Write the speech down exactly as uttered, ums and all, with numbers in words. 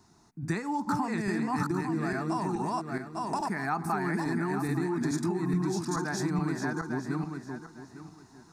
They will come in and they'll be like, oh, oh, okay, I'm fine. And they will just totally destroy that image.